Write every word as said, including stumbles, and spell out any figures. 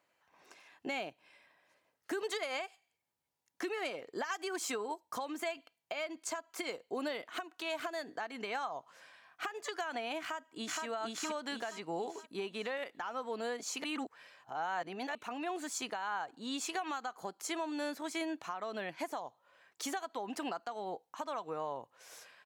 네, 금주의 금요일 라디오쇼 검색 앤 차트 오늘 함께하는 날인데요. 한 주간의 핫 이슈와 핫 이슈, 키워드 이슈, 가지고 이슈. 얘기를 나눠보는 시간으로 아, 님이나 박명수 씨가 이 시간마다 거침없는 소신 발언을 해서 기사가 또 엄청 났다고 하더라고요.